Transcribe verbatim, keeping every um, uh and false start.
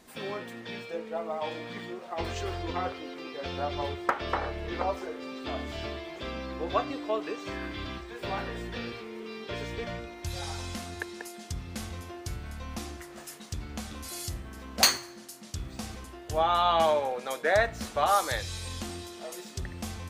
If you want to use the driver, I will give you, I will show you how to do the driver. You have the distance. Well, what do you call this? This one is stick. This is stick? Yeah. Wow, now that's far, man.